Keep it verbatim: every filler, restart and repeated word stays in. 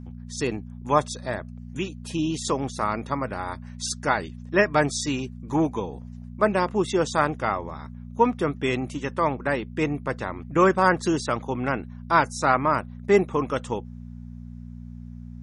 เช่น WhatsApp วิธีส่งสารธรรมดา Skype และบัญชี Google บรรดาผู้เชี่ยวชาญกล่าวว่าความจําเป็นที่จะต้องได้เป็นประจําโดยผ่านสื่อสังคมนั้นอาจสามารถเป็นผลกระทบ